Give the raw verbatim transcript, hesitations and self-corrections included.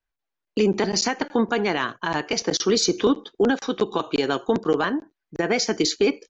L'interessat acompanyarà a aquesta sol·licitud una fotocòpia del comprovant d'haver satisfet